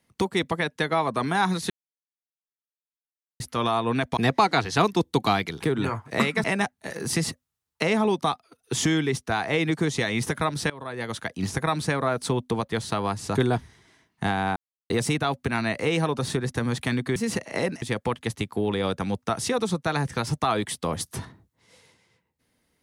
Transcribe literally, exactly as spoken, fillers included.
tukipakettia kaavataan. Mehän siis tuolla ollut Nepa. Nepakasi, se on tuttu kaikille. Kyllä. Joo. Eikä enää, siis ei haluta syyllistää, ei nykyisiä Instagram-seuraajia, koska Instagram-seuraajat suuttuvat jossain vaiheessa. Kyllä. Ää, ja siitä oppinaan ei haluta syyllistää myöskään nykyisiä, siis nykyisiä podcast-kuulijoita, mutta sijoitus on tällä hetkellä sata yksitoista.